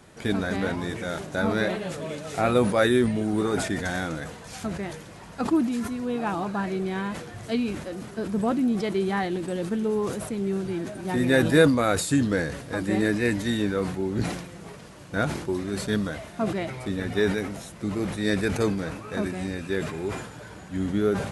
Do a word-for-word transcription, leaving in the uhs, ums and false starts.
ဖြစ်နိုင်မဲ့နေတာဒါပေမဲ့အားလုံးပါရွေးမူတော့အခြေခံရမယ်ဟုတ်ကဲ့အခုဒီစည်းဝေးကရောဗာတွေများအဲ့ဒီသဘောတူညီချက်တွေရတယ်လို့ပြောတယ်ဘယ်လိုအဆင့်မျိုးတွေရဒီနေ့ချက်မှာရှိမယ်ဒီနေ့ချက်ကြည့်ရင်တော့ပို့ပြီးနော်ပို့ပြီးရှင်းမယ်ဟုတ်ကဲ့ဒီနေ့ချက်သူတို့ဒီနေ့ချက်ထုတ်မယ်အဲ့ဒီဒီနေ့ချက်ကိုယူပြီး